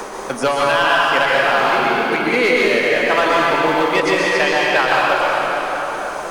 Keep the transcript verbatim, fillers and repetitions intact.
zona Tiracani, quindi cavalli un po' come piacere c'è in Italia.